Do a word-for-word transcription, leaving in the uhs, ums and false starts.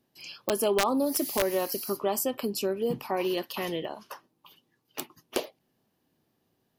was a well-known supporter of the Progressive Conservative Party of Canada.